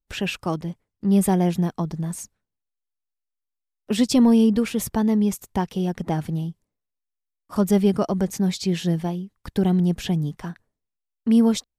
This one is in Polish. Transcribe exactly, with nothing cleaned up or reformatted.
przeszkody, niezależne od nas. Życie mojej duszy z Panem jest takie jak dawniej. Chodzę w Jego obecności żywej, która mnie przenika. Miłość